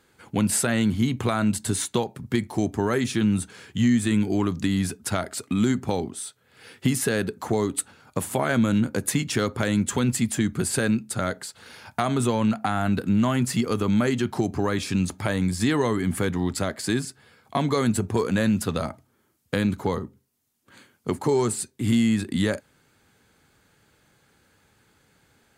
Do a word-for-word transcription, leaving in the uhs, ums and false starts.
when saying he planned to stop big corporations using all of these tax loopholes. He said, quote, "A fireman, a teacher paying twenty-two percent tax, Amazon and ninety other major corporations paying zero in federal taxes. I'm going to put an end to that." End quote. Of course, he's yet